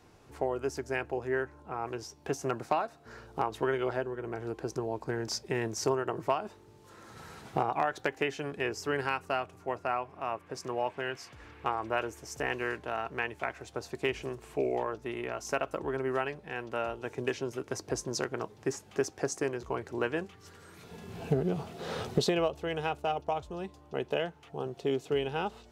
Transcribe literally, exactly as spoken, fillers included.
For this example here um, is piston number five. Um, so we're going to go ahead and we're going to measure the piston wall clearance in cylinder number five. Uh, our expectation is three and a half thou to four thou of piston to wall clearance. Um, that is the standard uh, manufacturer specification for the uh, setup that we're going to be running and uh, the conditions that this pistons are going to this this piston is going to live in. Here we go. We're seeing about three and a half thou approximately right there. One, two, three and a half.